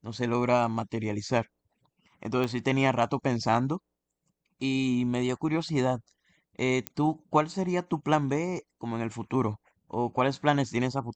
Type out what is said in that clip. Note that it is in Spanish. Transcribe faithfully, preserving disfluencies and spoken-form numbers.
no se logra materializar. Entonces sí tenía rato pensando y me dio curiosidad. Eh, ¿tú, cuál sería tu plan B como en el futuro? ¿O cuáles planes tienes a futuro?